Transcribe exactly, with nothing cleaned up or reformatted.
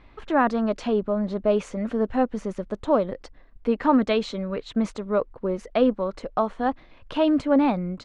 After adding a table and a basin for the purposes of the toilet, the accommodation which Mister Rooke was able to offer came to an end.